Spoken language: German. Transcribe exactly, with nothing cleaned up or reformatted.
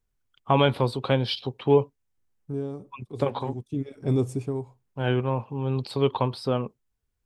haben einfach so keine Struktur. Ja, Und dann also die kommt, Routine ändert sich auch. ja genau, und wenn du zurückkommst, dann